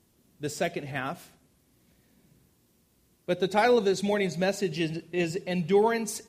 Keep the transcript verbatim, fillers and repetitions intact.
the second half. But the title of this morning's message is, is Endurance